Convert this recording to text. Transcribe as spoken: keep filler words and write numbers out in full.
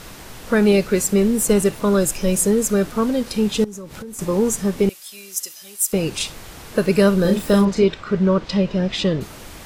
Premier Chris Minns says it follows cases where prominent teachers or principals have been accused of hate speech, but the government felt it could not take action.